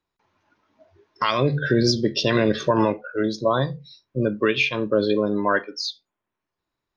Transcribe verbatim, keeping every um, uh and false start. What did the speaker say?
Island cruises became an informal cruise line in the British and Brazilian markets.